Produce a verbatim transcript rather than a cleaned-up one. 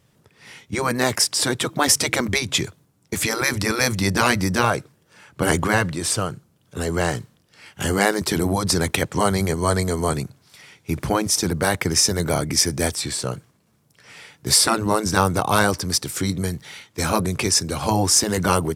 You were next, so I took my stick and beat you. If you lived, you lived. You died, you died. But I grabbed your son, and I ran. I ran into the woods, and I kept running and running and running. He points to the back of the synagogue. He said, that's your son. The son runs down the aisle to Mister Friedman. They hug and kiss, and the whole synagogue were